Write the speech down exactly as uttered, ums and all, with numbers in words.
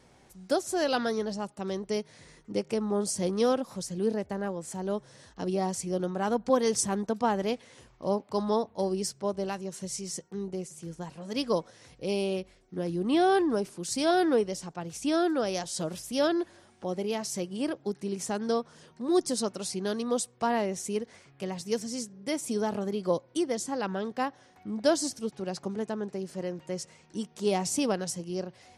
doce de la mañana exactamente, de que Monseñor José Luis Retana Gonzalo había sido nombrado por el Santo Padre o como obispo de la diócesis de Ciudad Rodrigo. Eh, no hay unión, no hay fusión, no hay desaparición, no hay absorción. Podría seguir utilizando muchos otros sinónimos para decir que las diócesis de Ciudad Rodrigo y de Salamanca, dos estructuras completamente diferentes y que así van a seguir